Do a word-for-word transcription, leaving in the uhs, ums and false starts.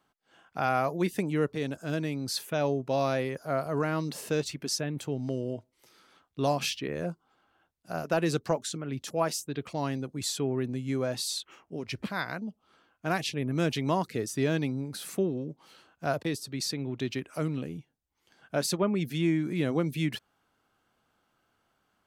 Uh, we think European earnings fell by uh, around thirty percent or more last year. Uh, that is approximately twice the decline that we saw in the U S or Japan. And actually in emerging markets, the earnings fall uh, appears to be single digit only. Uh, so when we view, you know, when viewed